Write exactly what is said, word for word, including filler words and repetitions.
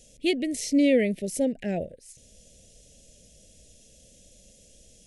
He had been sneering for some hours.